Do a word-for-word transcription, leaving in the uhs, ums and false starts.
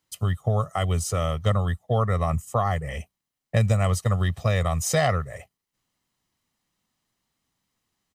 record. I was uh, going to record it on Friday, and then I was going to replay it on Saturday.